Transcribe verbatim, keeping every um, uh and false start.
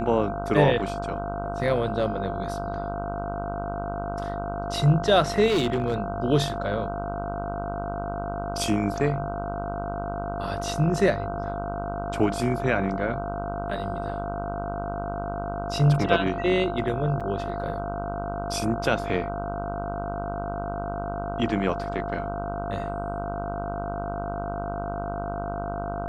한번 들어와 네, 보시죠. 제가 먼저 한번 해보겠습니다. 진짜 새의 이름은 무엇일까요? 진새? 아, 진새 아닙니다. 조진새 아닌가요? 아닙니다. 진짜 정답이 새의 이름은 무엇일까요? 진짜 새 이름이 어떻게 될까요? 네.